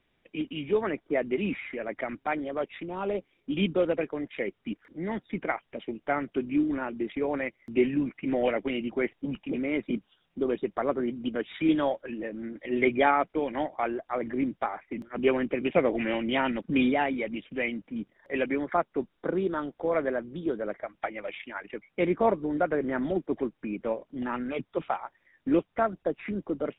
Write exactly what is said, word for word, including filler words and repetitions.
il giovane che aderisce alla campagna vaccinale libero da preconcetti. Non si tratta soltanto di un'adesione dell'ultima ora, quindi di questi ultimi mesi dove si è parlato di, di vaccino legato, no, al, al Green Pass. Abbiamo intervistato come ogni anno migliaia di studenti e l'abbiamo fatto prima ancora dell'avvio della campagna vaccinale. Cioè, e ricordo un dato che mi ha molto colpito: un annetto fa l'ottantacinque per